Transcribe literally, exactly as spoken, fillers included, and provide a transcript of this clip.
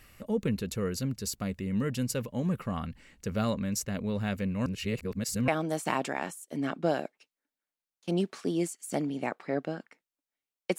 open to tourism despite the emergence of Omicron, developments that will have enormous impact. Found this address in that book. Can you please send me that prayer book? It's